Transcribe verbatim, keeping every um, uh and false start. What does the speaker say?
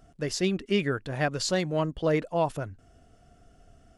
They seemed eager to have the same one played often.